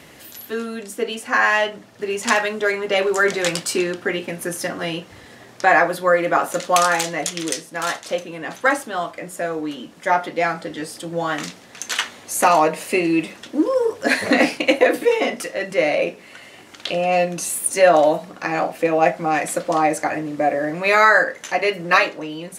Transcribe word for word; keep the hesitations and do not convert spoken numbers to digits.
foods that he's had, that he's having during the day. We were doing two pretty consistently, but I was worried about supply and that he was not taking enough breast milk, and so we dropped it down to just one solid food Ooh, event a day. And still, I don't feel like my supply has gotten any better. And we are, I did night weans.